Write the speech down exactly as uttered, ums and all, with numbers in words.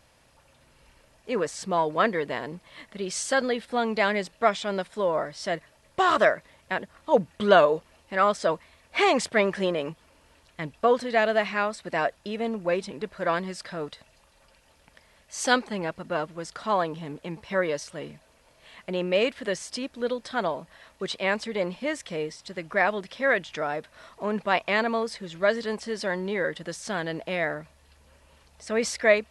It was small wonder, then, that he suddenly flung down his brush on the floor, said, "Bother!" and "Oh, blow!" and also, "Hang spring cleaning!" and bolted out of the house without even waiting to put on his coat. Something up above was calling him imperiously, and he made for the steep little tunnel which answered in his case to the gravelled carriage drive owned by animals whose residences are nearer to the sun and air. So he scraped